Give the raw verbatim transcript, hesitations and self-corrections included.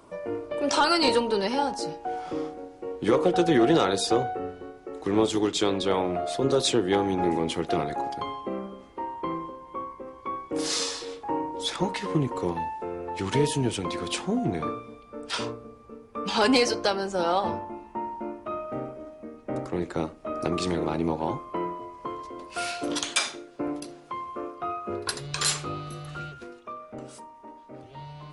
그럼 당연히 이 정도는 해야지. 유학할 때도 요리는 안 했어. 굶어 죽을지언정 손 다칠 위험이 있는 건 절대 안 했거든. 생각해보니까 요리해준 여자는 네가 처음이네. 많이 해줬다면서요. 그러니까 남기지 말고 많이 먹어.